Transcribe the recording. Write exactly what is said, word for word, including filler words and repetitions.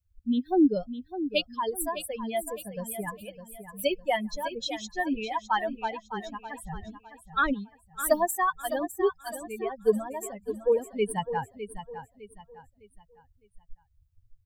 निहंग हे खालसा सैन्याचे सदस्य आहेत जे त्यांच्या विशिष्ट निळ्या पारंपरिक पोशाखासाठी आणि सहसा अलंकृत असलेल्या दुमालासाठी ओळखले जातात.